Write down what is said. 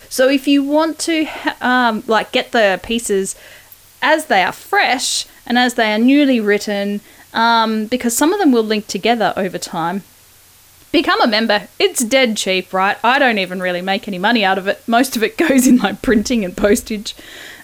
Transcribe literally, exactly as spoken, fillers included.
So if you want to um, like get the pieces as they are fresh and as they are newly written, um, because some of them will link together over time, become a member. It's dead cheap, right? I don't even really make any money out of it. Most of it goes in my printing and postage.